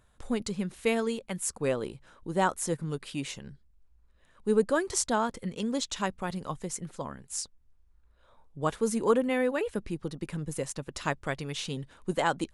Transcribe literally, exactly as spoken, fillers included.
point to him fairly and squarely, without circumlocution. We were going to start an English typewriting office in Florence. What was the ordinary way for people to become possessed of a typewriting machine without the